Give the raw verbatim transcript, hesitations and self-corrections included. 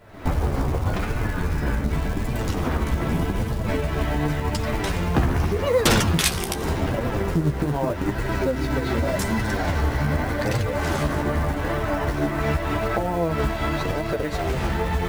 Oh, saya terus.